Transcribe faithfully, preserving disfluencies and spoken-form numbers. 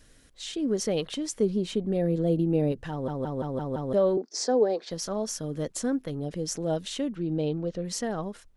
She was anxious that he should marry Lady Mary Palloy, though so anxious also that something of his love should remain with herself.